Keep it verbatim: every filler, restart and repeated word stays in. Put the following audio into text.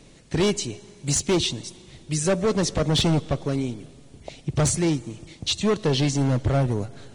Третье – беспечность, беззаботность по отношению к поклонению. И последнее, четвертое жизненное правило